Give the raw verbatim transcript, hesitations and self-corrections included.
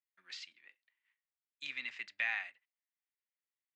receive it. Even if it's bad,